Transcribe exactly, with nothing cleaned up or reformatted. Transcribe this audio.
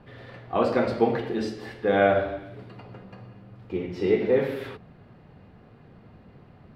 Ausgangspunkt ist der G C Griff.